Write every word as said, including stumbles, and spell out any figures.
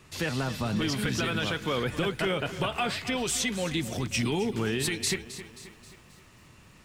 Faire la vanne. Oui, vous faites la vanne à chaque fois, oui. Donc, euh, bah, achetez aussi mon livre audio. Oui. C'est...